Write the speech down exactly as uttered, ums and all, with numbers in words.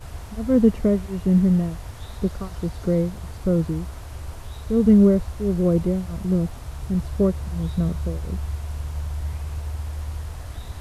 Never the treasures in her nest, the cautious grave exposes, building where schoolboy dare not look, and sportsman is not bold.